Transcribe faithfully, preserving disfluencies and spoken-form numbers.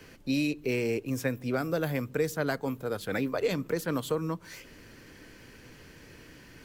y eh, incentivando a las empresas la contratación. Hay varias empresas en Osorno